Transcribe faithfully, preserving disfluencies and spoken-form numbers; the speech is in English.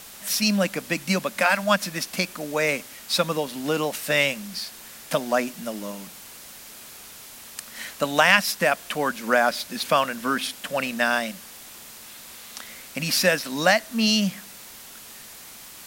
seem like a big deal, but God wants to just take away some of those little things to lighten the load. The last step towards rest is found in verse twenty-nine. And he says, let me